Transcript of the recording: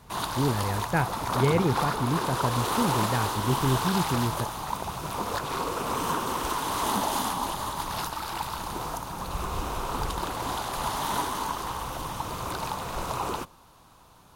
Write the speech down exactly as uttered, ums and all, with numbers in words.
Nella realtà, ieri infatti l'Istat ha diffuso i dati definitivi sugli stati.